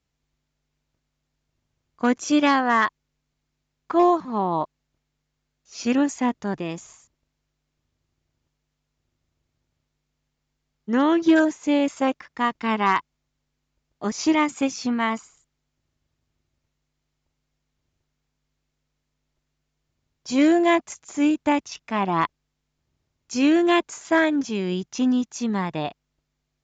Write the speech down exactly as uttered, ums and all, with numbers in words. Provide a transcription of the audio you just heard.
こちらは広報城里です。農業政策課からお知らせします。じゅうがつついたちからじゅうがつさんじゅういちにちまで